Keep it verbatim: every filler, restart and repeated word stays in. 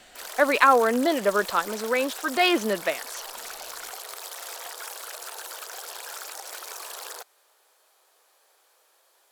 Every hour and minute of her time is arranged for days in advance.